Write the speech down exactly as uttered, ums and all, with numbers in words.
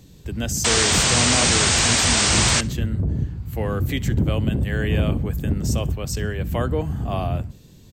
the necessary stormwater retention and detention for future development area within the southwest area of Fargo. Uh,